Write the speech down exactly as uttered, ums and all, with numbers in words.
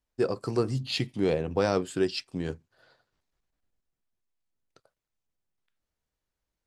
Ve akıldan hiç çıkmıyor yani. Bayağı bir süre çıkmıyor.